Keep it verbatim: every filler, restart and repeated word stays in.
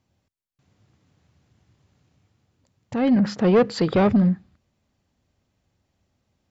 Тайна остается явным.